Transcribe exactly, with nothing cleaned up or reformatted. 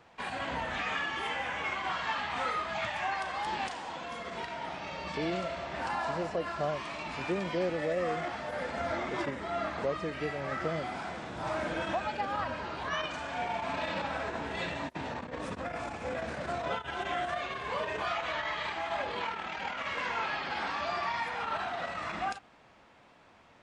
See? She's just like pumped. She's doing good away. But she lets her get an attempt. Oh my god!